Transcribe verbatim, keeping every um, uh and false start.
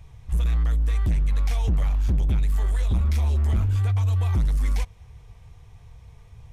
For that birthday cake in the Cobra, Bugatti for real, I'm Cobra. That bottle bar I can free.